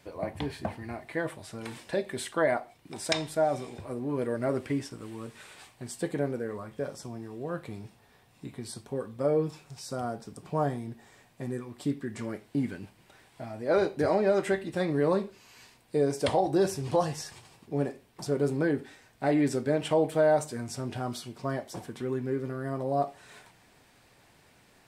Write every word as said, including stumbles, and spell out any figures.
bit like this if you're not careful. So take a scrap, the same size of the wood or another piece of the wood, and stick it under there like that. So when you're working, you can support both sides of the plane, and it'll keep your joint even. Uh, the other, the only other tricky thing really is to hold this in place when it so it doesn't move. I use a bench hold fast and sometimes some clamps if it's really moving around a lot.